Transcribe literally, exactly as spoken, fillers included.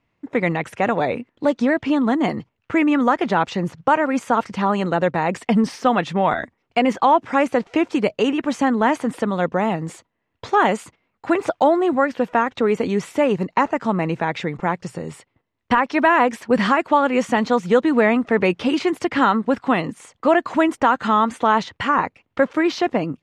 For your next getaway, like European linen, premium luggage options, buttery soft Italian leather bags, and so much more. And is all priced at fifty to eighty percent less than similar brands. Plus, Quince only works with factories that use safe and ethical manufacturing practices. Pack your bags with high-quality essentials you'll be wearing for vacations to come with Quince. Go to quince.com slash pack for free shipping